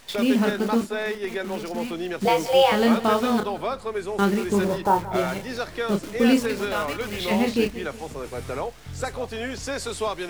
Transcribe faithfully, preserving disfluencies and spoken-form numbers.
Charlie Marseille, également Jérôme Anthony, merci beaucoup. Dans votre maison, c'est tous les samedis à dix heures quinze et à seize heures le dimanche. Et puis la France en a pas de talent. Ça continue, c'est ce soir bien évidemment.